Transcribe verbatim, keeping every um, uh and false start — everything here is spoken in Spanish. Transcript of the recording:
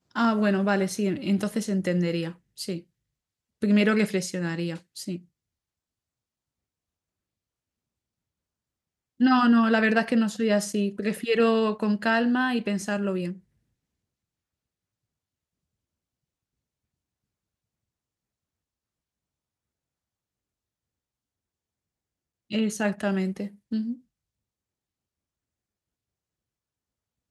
Ah, bueno, vale, sí, entonces entendería, sí. Primero reflexionaría, sí. No, no, la verdad es que no soy así. Prefiero con calma y pensarlo bien. Exactamente. Ujú.